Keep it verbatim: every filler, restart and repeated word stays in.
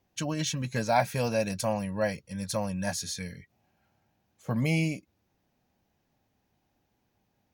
situation because I feel that it's only right and it's only necessary. For me,